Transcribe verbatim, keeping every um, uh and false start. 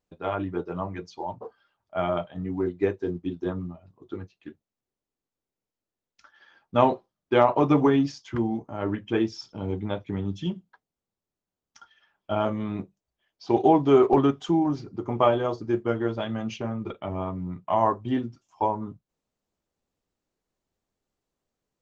data, libet along, and so on, uh, and you will get and build them uh, automatically. Now, there are other ways to uh, replace uh, G N A T community. Um, so all the all the tools, the compilers, the debuggers I mentioned, um, are built from